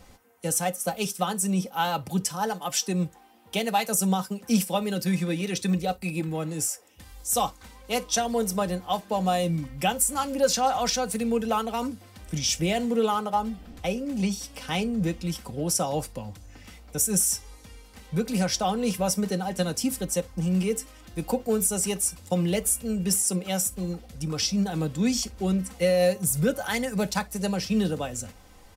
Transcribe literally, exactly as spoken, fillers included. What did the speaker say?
Ihr seid da echt wahnsinnig äh, brutal am Abstimmen. Gerne weiter so machen. Ich freue mich natürlich über jede Stimme, die abgegeben worden ist. So, jetzt schauen wir uns mal den Aufbau mal im Ganzen an, wie das ausschaut für den modularen Rahmen. Für die schweren modularen Rahmen. Eigentlich kein wirklich großer Aufbau. Das ist wirklich erstaunlich, was mit den Alternativrezepten hingeht. Wir gucken uns das jetzt vom letzten bis zum ersten die Maschinen einmal durch und äh, es wird eine übertaktete Maschine dabei sein.